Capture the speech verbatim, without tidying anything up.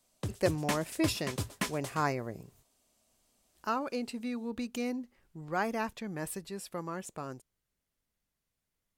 make them more efficient when hiring. Our interview will begin right after messages from our sponsor.